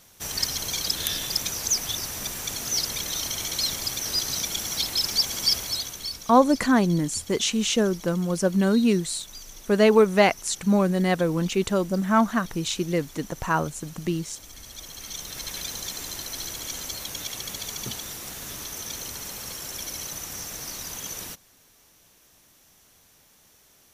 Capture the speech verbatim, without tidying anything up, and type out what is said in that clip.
All the kindness that she showed them was of no use, for they were vexed more than ever when she told them how happy she lived at the palace of the beast.